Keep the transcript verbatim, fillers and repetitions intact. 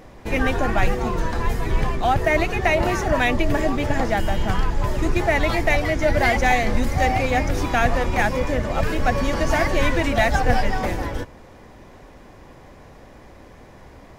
ने करवाई थी। और पहले के टाइम में इसे रोमांटिक महल भी कहा जाता था, क्योंकि पहले के टाइम में जब राजाएं युद्ध करके या तो शिकार करके आते थे तो अपनी पत्नियों के साथ यहीं पे रिलैक्स करते थे।